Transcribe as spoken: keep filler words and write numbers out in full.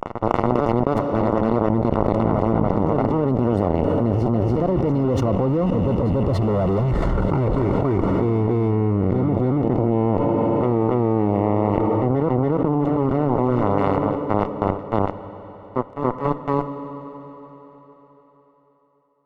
¿Necesitar el P N V su apoyo? ¿El P P se lo daría? A ver, sí, oye, eh, obviamente como... Primero, primero tenemos que lograr